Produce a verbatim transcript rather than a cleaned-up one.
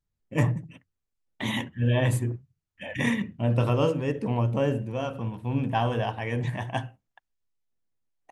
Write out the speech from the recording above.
انا اسف. انت خلاص بقيت معترض بقى، فالمفروض متعود على الحاجات دي.